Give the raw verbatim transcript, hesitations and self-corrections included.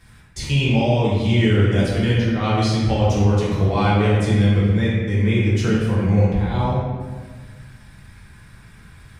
team all year that's been injured. Obviously, Paul George and Kawhi, we haven't seen them, but they, they made the trade for Norm Powell.